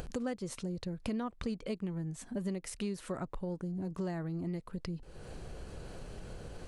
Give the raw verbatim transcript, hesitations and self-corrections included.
The legislator cannot plead ignorance as an excuse for upholding a glaring iniquity.